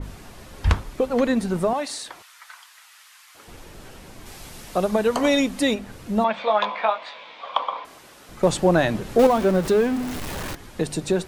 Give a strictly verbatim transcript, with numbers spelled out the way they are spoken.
Put the wood into the vise. And I've made a really deep knife line cut across one end. All I'm going to do is to just